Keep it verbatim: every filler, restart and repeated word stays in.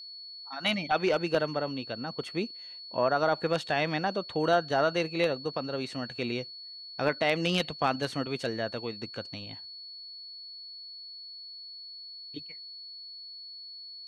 हाँ नहीं नहीं, अभी अभी गरम गरम नहीं करना कुछ भी। और अगर आपके पास टाइम है ना तो थोड़ा ज्यादा देर के लिए रख दो, पंद्रह बीस मिनट के लिए। अगर टाइम नहीं है तो पाँच दस मिनट भी चल जाता है, कोई दिक्कत नहीं है। ठीक है।